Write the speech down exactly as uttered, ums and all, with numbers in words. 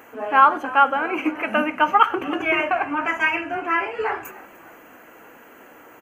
तो छका दो कटा से कपड़ा मुझे मोटरसाइकिल तो उठा नहीं ला